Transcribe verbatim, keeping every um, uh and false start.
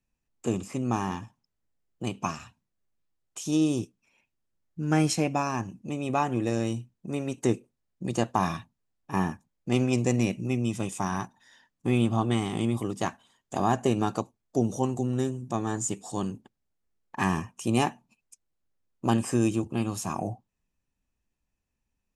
ตื่นขึ้นมาในป่าที่ไม่ใช่บ้านไม่มีบ้านอยู่เลยไม่มีตึกมีแต่ป่าอ่าไม่มีอินเทอร์เน็ตไม่มีไฟฟ้าไม่มีพ่อแม่ไม่มีคนรู้จักแต่ว่าตื่นมากับกลุ่มคนกลุ่มหนึงประมาณสิบคนอ่าทีเนี้ยมันคือยุคไดโนเสาร์